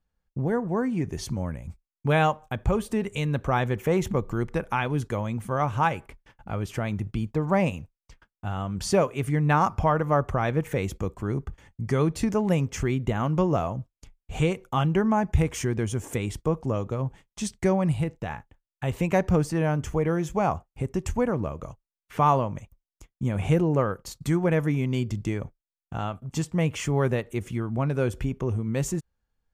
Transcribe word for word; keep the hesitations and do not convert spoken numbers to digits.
Where were you this morning? Well, I posted in the private Facebook group that I was going for a hike. I was trying to beat the rain. Um, so if you're not part of our private Facebook group, go to the link tree down below, hit under my picture. There's a Facebook logo. Just go and hit that. I think I posted it on Twitter as well. Hit the Twitter logo. Follow me. You know, hit alerts. Do whatever you need to do. Uh, just make sure that if you're one of those people who misses